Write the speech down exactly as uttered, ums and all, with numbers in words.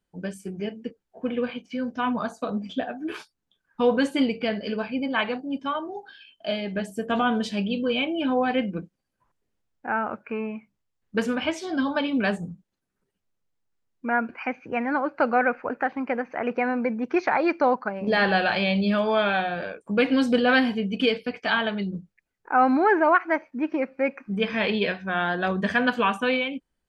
بس بجد كل واحد فيهم طعمه أسوأ من اللي قبله. هو بس اللي كان الوحيد اللي عجبني طعمه، آه، بس طبعا مش هجيبه يعني، هو ريد بول. اه اوكي. بس ما بحسش ان هما ليهم لازمة. ما بتحس يعني، انا قلت اجرب وقلت عشان كده اسالك، يعني ما بيديكيش اي طاقه لا يعني؟ لا لا، يعني هو كوباية موز باللبن هتديكي افكت اعلى منه. او موزه واحده تديكي افكت. دي حقيقة، فلو دخلنا في العصاير يعني